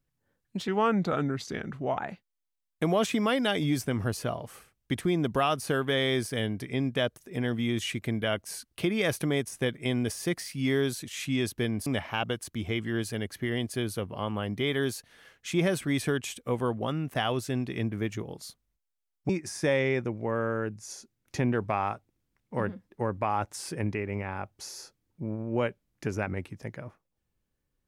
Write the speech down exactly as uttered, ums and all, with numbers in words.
and she wanted to understand why. And while she might not use them herself, between the broad surveys and in-depth interviews she conducts, Katie estimates that in the six years she has been seeing the habits, behaviors, and experiences of online daters, she has researched over one thousand individuals. We say the words Tinder bot or mm-hmm. or bots and dating apps. What does that make you think of?